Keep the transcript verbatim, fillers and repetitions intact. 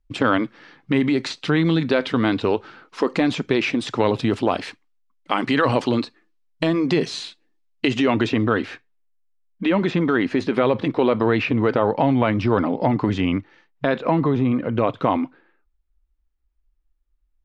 in turn, may be extremely detrimental for cancer patients' quality of life. I'm Peter Hovland, and this is the Oncozine in Brief. The Oncozine in Brief is developed in collaboration with our online journal, Oncozine, at oncozine dot com.